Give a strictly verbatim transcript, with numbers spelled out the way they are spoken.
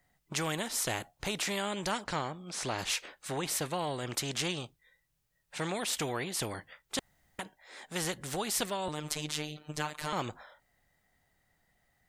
Join us at patreon.com slash voiceofallmtg. For more stories or to visit voiceofallmtg dot com.